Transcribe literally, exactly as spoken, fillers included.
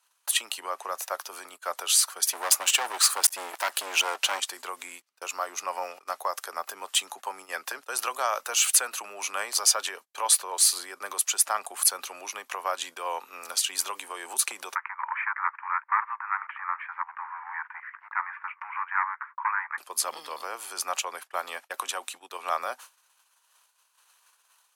odcinki, bo akurat tak to wynika też z kwestii własnościowych, z kwestii takiej, że część tej drogi też ma już nową nakładkę na tym odcinku pominiętym. To jest droga też w centrum Łużnej, w zasadzie prosto z jednego z przystanków w centrum Łużnej prowadzi do, czyli z drogi wojewódzkiej do takiego osiedla, które bardzo dynamicznie nam się zabudowuje w tej chwili. Tam jest też dużo działek kolejnych pod zabudowę, wyznaczonych w planie jako działki budowlane.